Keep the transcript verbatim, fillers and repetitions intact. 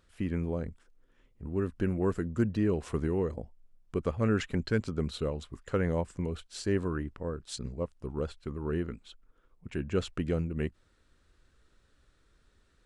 feet in length, and would have been worth a good deal for the oil. But the hunters contented themselves with cutting off the most savory parts and left the rest to the ravens, which had just begun to make